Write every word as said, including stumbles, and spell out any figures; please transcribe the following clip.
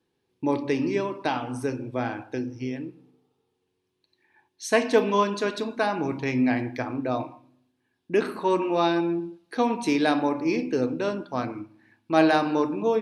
một tình yêu tạo dựng và tự hiến. Sách Châm Ngôn cho chúng ta một hình ảnh cảm động. Đức khôn ngoan không chỉ là một ý tưởng đơn thuần, mà là một ngôi